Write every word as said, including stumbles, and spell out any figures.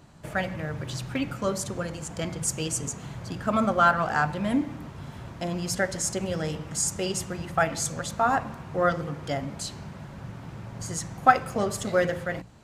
phrenic nerve, which is pretty close to one of these dented spaces. So you come on the lateral abdomen and you start to stimulate a space where you find a sore spot or a little dent. This is quite close to where the phrenic